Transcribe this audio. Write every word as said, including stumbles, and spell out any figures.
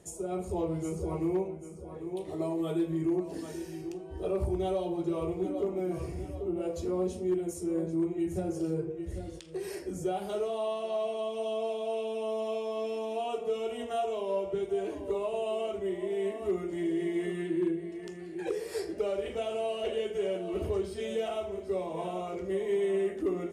سر خوابیده خانوم حالا اومده بیرون داره خونه رو آب و جارو میکنه، به بچه هاش میرسه، نون میپزه. زهرا داری مرا بدهکار میکنی، داری برای دل خوشیم کار میکنی.